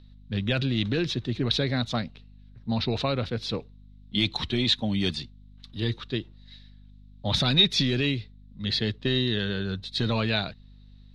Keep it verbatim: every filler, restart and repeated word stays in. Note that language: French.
Mais regarde les billes, c'est écrit cinquante-cinq. Mon chauffeur a fait ça. Il a écouté ce qu'on lui a dit. Il a écouté. On s'en est tiré, mais c'était euh, du tiraillage.